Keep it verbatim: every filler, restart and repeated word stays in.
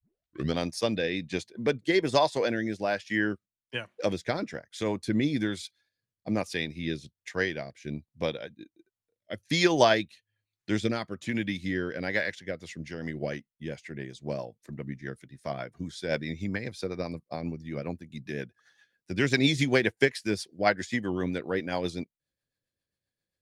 And then on Sunday, just but Gabe is also entering his last year yeah. of his contract. So to me, there's I'm not saying he is a trade option, but I, I feel like there's an opportunity here. And I got actually got this from Jeremy White yesterday as well from W G R fifty-five, who said, and he may have said it on the on with you. I don't think he did, that there's an easy way to fix this wide receiver room that right now isn't